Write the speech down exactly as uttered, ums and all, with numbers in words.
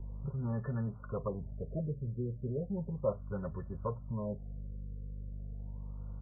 Но экономическая политика Кубы создает серьезные препятствия на пути собственного